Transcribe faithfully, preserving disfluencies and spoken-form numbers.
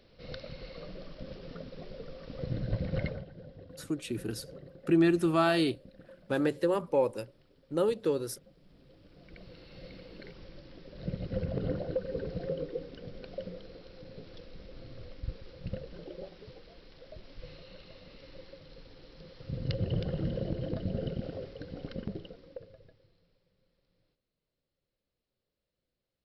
As frutíferas. Primeiro tu vai, vai meter uma poda. Não em todas.